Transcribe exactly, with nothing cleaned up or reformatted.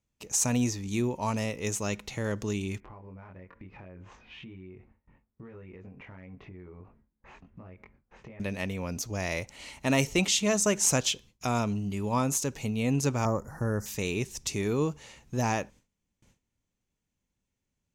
Sunny's view on it is like terribly problematic because she really isn't trying to like stand in anyone's way. And I think she has like such um nuanced opinions about her faith too that